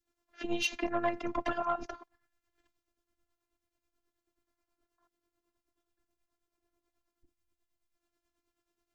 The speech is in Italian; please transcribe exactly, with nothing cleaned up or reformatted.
Finisci che non hai tempo per altro.